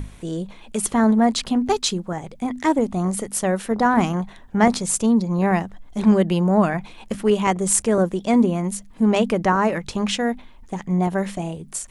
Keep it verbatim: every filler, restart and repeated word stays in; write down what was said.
is found much Campeche wood and other things that serve for dyeing, much esteemed in Europe, and would be more if we had the skill of the Indians, who make a dye or tincture that never fades.